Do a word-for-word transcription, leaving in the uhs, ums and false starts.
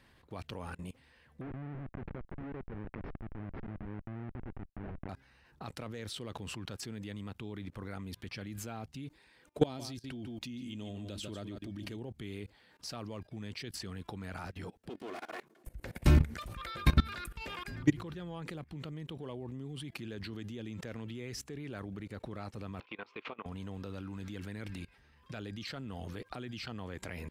quattro anni. Attraverso la consultazione di animatori di programmi specializzati, quasi tutti in onda su radio pubbliche europee, salvo alcune eccezioni come Radio Popolare. Vi ricordiamo anche l'appuntamento con la World Music il giovedì all'interno di Esteri, la rubrica curata da Martina Stefanoni, in onda dal lunedì al venerdì dalle diciannove alle diciannove e trenta.